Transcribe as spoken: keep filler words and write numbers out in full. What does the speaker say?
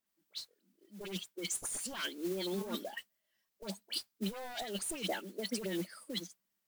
brittisk slang genomgående. Och jag älskar den. Jag tycker den är skit